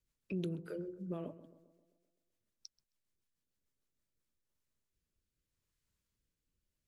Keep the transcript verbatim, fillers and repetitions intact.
Donc, euh, voilà.